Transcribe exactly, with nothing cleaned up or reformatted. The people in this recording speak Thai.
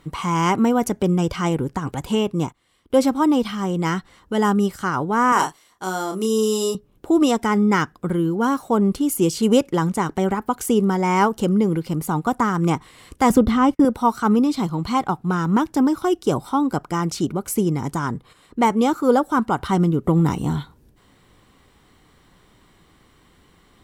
แพ้ไม่ว่าจะเป็นในไทยหรือต่างประเทศเนี่ยโดยเฉพาะในไทยนะเวลามีข่าวว่าเอ่อมีผู้มีอาการหนักหรือว่าคนที่เสียชีวิตหลังจากไปรับวัคซีนมาแล้วเข็มหนึ่งหรือเข็มสองก็ตามเนี่ยแต่สุดท้ายคือพอคำวินิจฉัยของแพทย์ออกมามักจะไม่ค่อยเกี่ยวข้องกับการฉีดวัคซีนนะอาจารย์แบบนี้คือแล้วความปลอดภัยมันอยู่ตรงไหนอะ